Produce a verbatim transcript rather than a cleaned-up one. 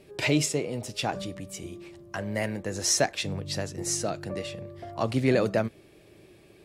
paste it into ChatGPT, and then there's a section which says insert condition. I'll give you a little demo.